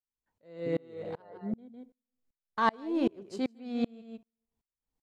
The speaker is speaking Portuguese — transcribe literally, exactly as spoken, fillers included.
É, aí, aí eu tive